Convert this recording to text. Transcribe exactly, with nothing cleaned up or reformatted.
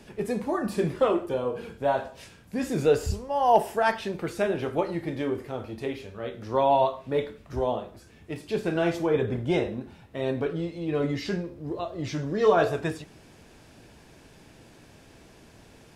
It's important to note, though, that this is a small fraction percentage of what you can do with computation, right? Draw, make drawings. It's just a nice way to begin, and but you you know you shouldn't uh, you should realize that this